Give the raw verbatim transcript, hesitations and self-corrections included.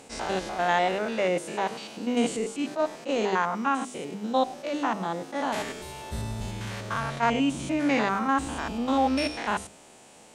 a la iglesia, necesito que la amase, no que la maltrate. Acarícieme la masa, no me castigue.